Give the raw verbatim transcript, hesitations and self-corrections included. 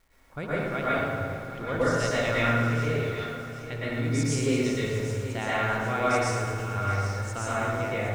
Quite right. Dwarf set down the cage, and then Goose gazed at his dad wisely eyes and sighed again.